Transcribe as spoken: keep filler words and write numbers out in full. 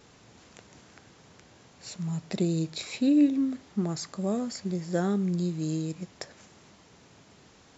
смотреть фильм москва слезам не верит